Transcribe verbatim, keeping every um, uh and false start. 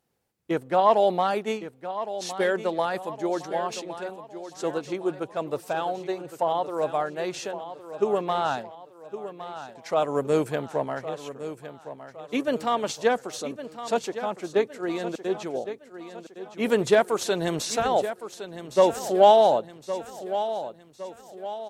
If God Almighty, if God Almighty spared the life of George Washington so that he would become the founding father of our nation, who am I? Who am I to try to remove him from our history? Even Thomas Jefferson, such a contradictory individual. Even Jefferson himself, though flawed, though flawed, though flawed.